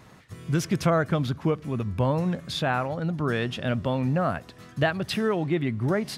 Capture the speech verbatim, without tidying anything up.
This guitar comes equipped with a bone saddle in the bridge and a bone nut. That material will give you great